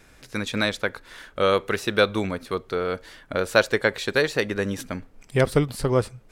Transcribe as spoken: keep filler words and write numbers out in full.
Ты начинаешь так э, про себя думать. Вот, э, Саш, ты как считаешь себя гедонистом? Я абсолютно согласен.